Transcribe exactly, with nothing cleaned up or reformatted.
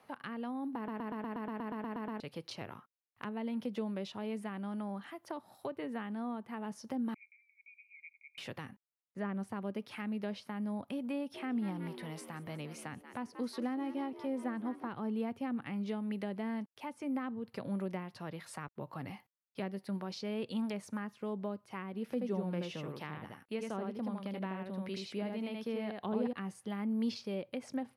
تا الان بر که چرا؟ اول اینکه جنبش‌های زنان و حتی خود زنان توسط مرد شدن. زن و سواد کمی داشتن و عده کمی هم میتونستن بنویسن. پس اصولا اگر که زنها فعالیتی هم انجام میدادن کسی نبود که اون رو در تاریخ ثبت بکنه. یادتون باشه این قسمت رو با تعریف جنبش شروع کردم. یه سوالی که ممکنه براتون پیش بیاد اینه که آیا اصلاً میشه اسم